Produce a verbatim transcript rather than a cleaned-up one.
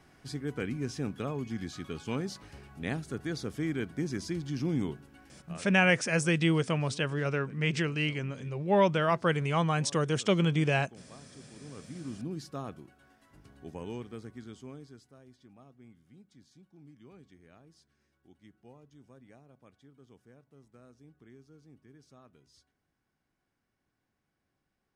Secretaria Central de Licitações, nesta terça-feira, dezesseis de junho. Fanatics, as they do with almost every other major league in the, in the world, they're operating the online store. They're still going to do that. No estado. O valor das aquisições está estimado em vinte e cinco milhões de reais, o que pode variar a partir das ofertas das empresas interessadas.